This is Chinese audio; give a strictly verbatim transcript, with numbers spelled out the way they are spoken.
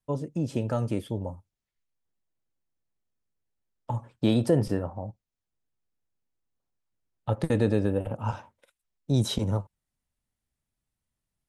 都是疫情刚结束吗？哦，也一阵子了哦。啊，对对对对对啊，疫情哦，